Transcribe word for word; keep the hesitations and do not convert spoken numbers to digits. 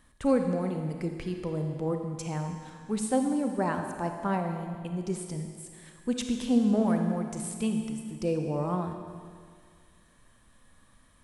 Toward morning, the good people in Bordentown were suddenly aroused by firing in the distance, which became more and more distinct as the day wore on.